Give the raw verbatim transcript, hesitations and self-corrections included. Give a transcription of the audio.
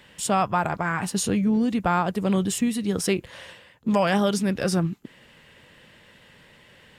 så var der bare, altså så judede de bare, og det var noget af det sygeste, de havde set. Hvor jeg havde det sådan lidt, altså...